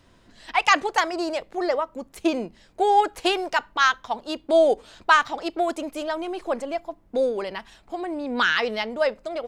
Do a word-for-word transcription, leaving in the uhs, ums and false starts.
ไอ้การพูดจาไม่ดีเนี่ยพูดเลยว่ากูชินกูชินกับปากของอีปูปากของอีปูจริงๆแล้วเนี่ยไม่ควรจะเรียกว่าปูเลยนะเพราะมันมีหมาอยู่ในนั้นด้วยต้องเรียก